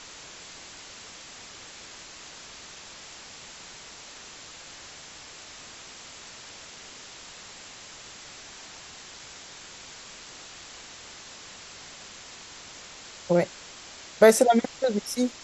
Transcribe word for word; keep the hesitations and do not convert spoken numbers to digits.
Ouais. Bah, c'est la même chose ici.